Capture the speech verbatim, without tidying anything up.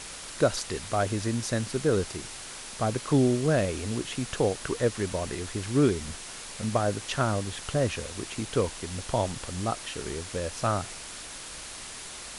disgusted by his insensibility, by the cool way in which he talked to everybody of his ruin, and by the childish pleasure which he took in the pomp and luxury of Versailles.